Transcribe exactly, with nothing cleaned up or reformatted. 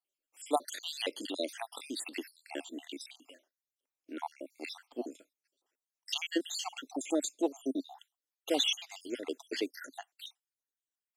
Flotte s'accusait quatre significats difficiles. Non, on s'approuve. C'est une mission de confiance pour vous. Cachez derrière des projets critiques.